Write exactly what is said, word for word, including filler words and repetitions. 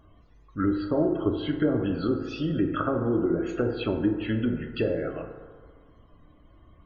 Le centre supervise aussi les travaux de la station d'études du Caire.